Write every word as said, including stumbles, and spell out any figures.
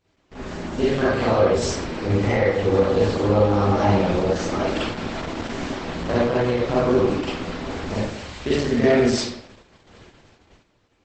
different colors compared to what this little albino looks like. Everybody have a week. Just to demonstrate.